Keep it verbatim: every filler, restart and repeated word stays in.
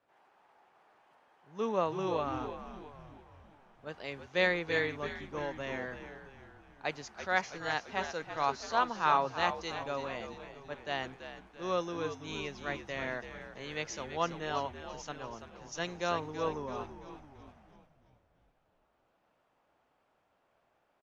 Lua Lua with a very, very lucky goal there. I just crashed in that, passed it across. Somehow that didn't go in. But then Lua Lua's knee is right there, and he makes a one nil to Sunderland. Kazenga Lua Lua.